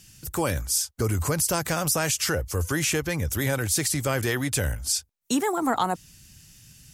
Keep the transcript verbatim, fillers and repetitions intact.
with Quince. Go to quince.com slash trip for free shipping and three sixty-five day returns. Even when we're on a